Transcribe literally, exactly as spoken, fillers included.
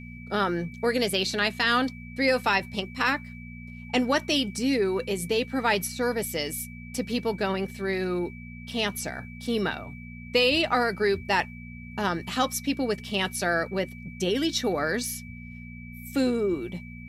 um, organization I found, three oh five Pink Pack. And what they do is they provide services to people going through cancer, chemo. They are a group that um, helps people with cancer with daily chores, food,